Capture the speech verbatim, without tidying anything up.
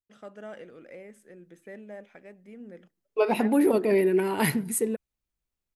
الخضراء، القلقاس، البسلة، الحاجات دي من ما الخضروات بحبوش هو كمان انا البسله.